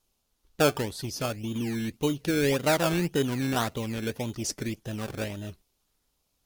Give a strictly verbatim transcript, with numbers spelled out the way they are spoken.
Poco si sa di lui poiché è raramente nominato nelle fonti scritte norrene.